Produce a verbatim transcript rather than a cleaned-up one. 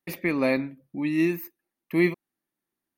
cellbilen, ŵydd, dwy